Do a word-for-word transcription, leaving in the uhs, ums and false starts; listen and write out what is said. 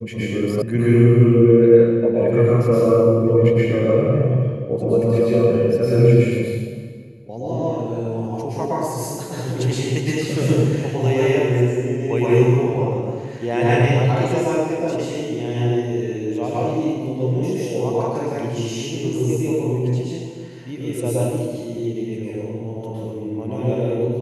Yapmış böyle günü böyle arka kaslarına vurulmuş kişiler var ya. Otomatik cevap. Sen ne düşünüyorsun? Valla e, çok haklısın. Çeşitli olaya bayılıyorum bu arada. Yani herkes zaten şey yani e, rally kullanmış işte o hakikaten geçişi hızlı yapabilmek için bir özellik gerekiyor. Onu manuel